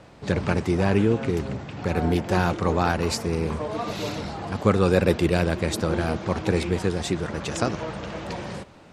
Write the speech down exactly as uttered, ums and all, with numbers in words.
Interpartidario que permita aprobar este acuerdo de retirada que hasta ahora por tres veces ha sido rechazado.